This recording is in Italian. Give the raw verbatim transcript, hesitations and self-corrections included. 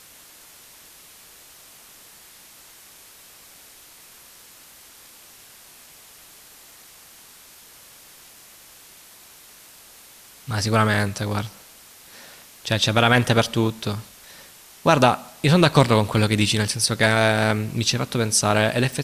Ma sicuramente, guarda. Cioè, c'è veramente per tutto. Guarda, io sono d'accordo con quello che dici, nel senso che eh, mi ci hai fatto pensare, ed effettivamente